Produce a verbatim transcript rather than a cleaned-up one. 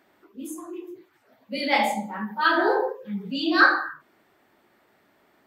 We submit. We were grandfather and Veena